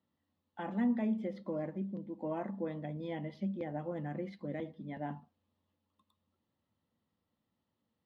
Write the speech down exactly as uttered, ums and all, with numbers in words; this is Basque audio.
Harlangaitzezko erdi-puntuko arkuen gainean esekia dagoen harrizko eraikina da.